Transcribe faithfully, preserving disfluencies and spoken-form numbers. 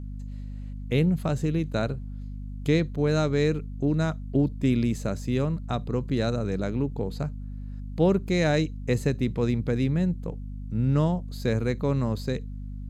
en facilitar que pueda haber una utilización apropiada de la glucosa, porque hay ese tipo de impedimento. No se reconoce